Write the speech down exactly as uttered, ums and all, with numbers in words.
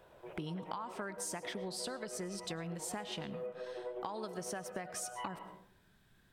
being offered sexual services during the session. All of the suspects are